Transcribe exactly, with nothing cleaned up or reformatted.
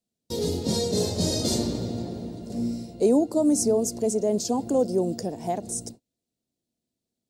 E U-Kommissionspräsident Jean-Claude Juncker herzt.